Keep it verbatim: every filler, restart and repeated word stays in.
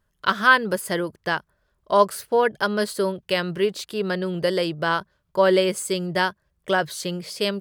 ꯑꯍꯥꯟꯕ ꯁꯔꯨꯛꯇ, ꯑꯣꯛꯁꯐꯣꯔꯗ ꯑꯃꯁꯨꯡ ꯀꯦꯝꯕ꯭ꯔꯤꯖꯒꯤ ꯃꯅꯨꯡꯗ ꯂꯩꯕ ꯀꯣꯂꯦꯖꯁꯤꯡꯗ ꯀ꯭ꯂꯕꯁꯤꯡ ꯁꯦꯝꯈꯤ꯫